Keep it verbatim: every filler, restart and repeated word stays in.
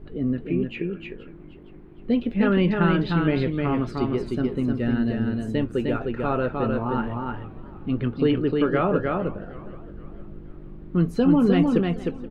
in the future. Think of how many times you may have promised to get something done and simply got caught up in life and completely forgot about it. When someone makes a